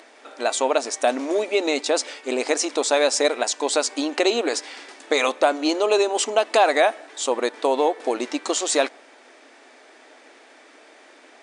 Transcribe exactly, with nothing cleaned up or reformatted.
Las obras están muy bien hechas, el ejército sabe hacer las cosas increíbles, pero también no le demos una carga, sobre todo político-social,